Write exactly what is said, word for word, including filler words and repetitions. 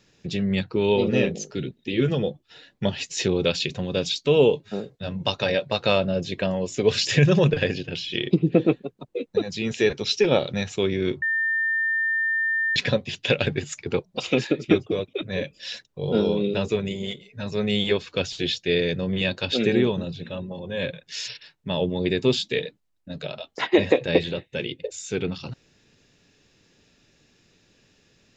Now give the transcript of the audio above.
人脈をね、うん、作るっていうのも、まあ、必要だし、友達と、うん、バカやバカな時間を過ごしてるのも大事だし、ね、人生としてはね、そういう時間って言ったらあれですけど、よくはね、こう謎に、謎に夜更かしして飲み明かしてるような時間もね、うん、まあ思い出として、なんか、ね、大事だったりするのかな。